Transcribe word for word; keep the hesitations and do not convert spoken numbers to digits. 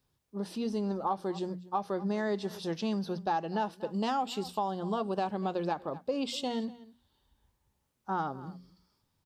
refusing the offer, offer of marriage of Sir James was bad enough, but now she's falling in love without her mother's approbation. Um,